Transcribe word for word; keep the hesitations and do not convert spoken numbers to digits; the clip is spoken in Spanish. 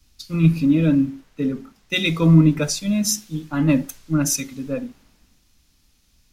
Es un ingeniero en tele telecomunicaciones y Annette, una secretaria.